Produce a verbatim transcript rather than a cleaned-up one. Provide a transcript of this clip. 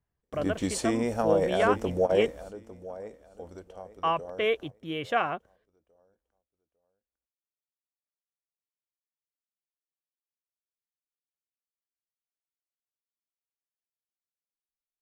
Did you see how I added the white, added the white over the top of the dark? Apte इत्येषा